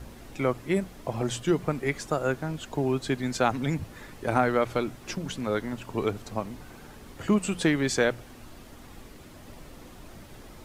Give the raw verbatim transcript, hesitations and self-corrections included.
Log ind og hold styr på en ekstra adgangskode til din samling. Jeg har i hvert fald tusind adgangskoder efterhånden. Pluto T V's app.